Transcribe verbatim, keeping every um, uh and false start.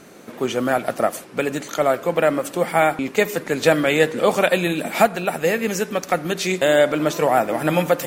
وجميع الأطراف. بلدية القلعة الكبرى مفتوحة لكافة الجمعيات الأخرى اللي لحد اللحظة هذه ما زالت ما تقدمتش بالمشروع هذا، وإحنا منفتحين